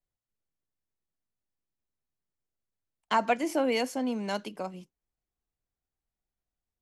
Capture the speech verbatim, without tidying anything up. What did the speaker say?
Aparte esos videos son hipnóticos, ¿viste?